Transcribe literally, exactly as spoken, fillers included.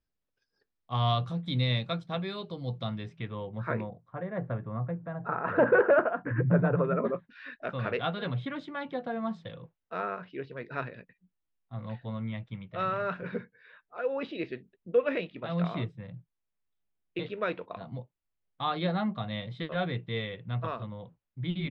ああ、牡蠣ね、牡蠣食べようと思ったんですけど、もうはい。その、カレーライス食べてお腹いっぱいになっちゃって。ああ、なるほど、なるほど。あ、そうなんです。カレー。あとでも、広島焼きは食べましたよ。ああ、広島行く。はいはい。あの、お好み焼きみたいなやあつ。あ、あれ美味しいですよ。どの辺行きまあ、美味しいしたですね。駅え、前とか。な、もう、あ、いや、なんかね、調あ、べて、なんかそあ、の、ビール